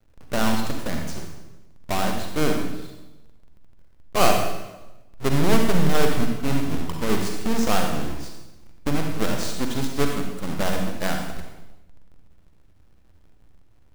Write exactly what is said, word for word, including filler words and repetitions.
sounds too fancy. Five spoons. But the North American Indian placed his ideas in a dress which is different from that of Africa.